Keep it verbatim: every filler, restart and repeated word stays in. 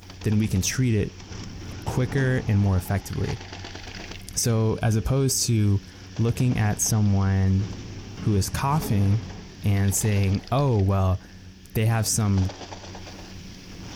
then we can treat it quicker and more effectively. So as opposed to looking at someone who is coughing and saying, oh, well, they have some